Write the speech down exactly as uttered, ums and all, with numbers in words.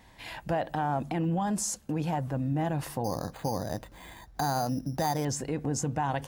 But, um, and once we had the metaphor for it, um, that is, it was about a